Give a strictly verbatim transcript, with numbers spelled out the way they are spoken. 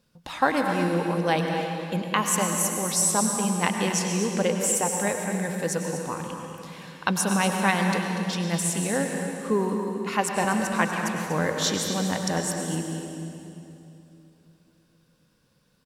part of you, or like an essence or something that is you, but it's separate from your physical body. Um, so my friend Gina Sear, who has been on this podcast before, she's the one that does the